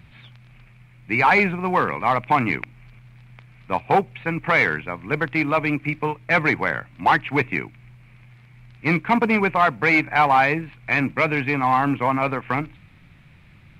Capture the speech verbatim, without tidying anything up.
The eyes of the world are upon you. The hopes and prayers of liberty-loving people everywhere march with you. In company with our brave allies and brothers in arms on other fronts,